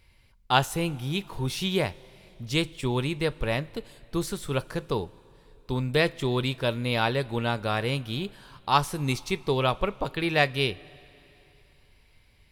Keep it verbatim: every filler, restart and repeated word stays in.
असें गी खुशी ऐ जे चोरी दे परैंत्त तुस सुरक्खत ओ। तुं'दै चोरी करने आह्‌ले गुनहगारें गी अस निश्चत तौरा पर पकड़ी लैगे।